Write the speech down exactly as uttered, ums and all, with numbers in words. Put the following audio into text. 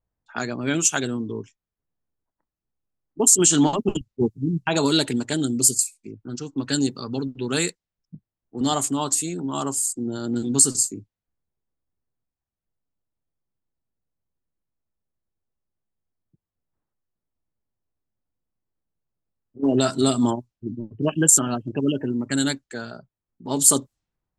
حاجه ما بيعملوش حاجه اليومين دول. بص، مش المهم الفلوس، أهم حاجه بقول لك المكان ننبسط فيه، هنشوف مكان يبقى برضه رايق ونعرف نقعد فيه ونعرف ن- ننبسط فيه. لا لا لا، ما هو تروح لسه، عشان كده بقول لك المكان هناك ابسط